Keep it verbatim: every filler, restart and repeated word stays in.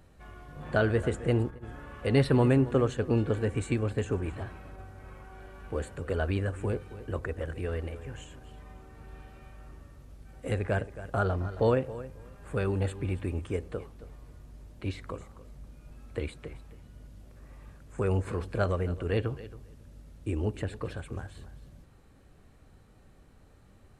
Tal vez estén en ese momento los segundos decisivos de su vida, puesto que la vida fue lo que perdió en ellos. Edgar Allan Poe fue un espíritu inquieto, díscolo, triste. Fue un frustrado aventurero y muchas cosas más.